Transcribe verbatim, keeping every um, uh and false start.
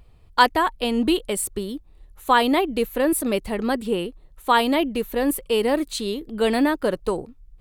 आता एन बी S P finite difference मेथडमध्ये finite difference एररची गणना करतो.